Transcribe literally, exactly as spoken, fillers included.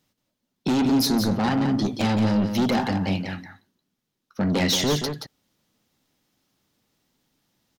Ebenso gewann er die Ärmel wieder Anhänger. Von der Schrift